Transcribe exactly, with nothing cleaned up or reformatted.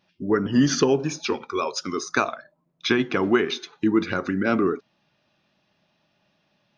When he saw the storm clouds in the sky, Jacob wished he would have remembered.